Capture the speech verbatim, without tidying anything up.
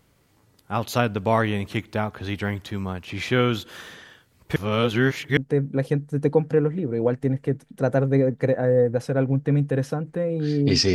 outside the bar getting kicked out because he drank too much. He shows te- la gente te compre los libros. Igual tienes que tratar de, cre- eh, de hacer algún tema interesante Y y, sí,